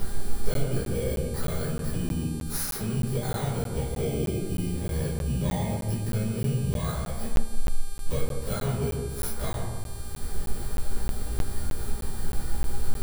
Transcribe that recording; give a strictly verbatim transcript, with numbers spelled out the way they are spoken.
Thunderbird tried to squeeze out of the hole he had gnawed determined wide, but found it stopped.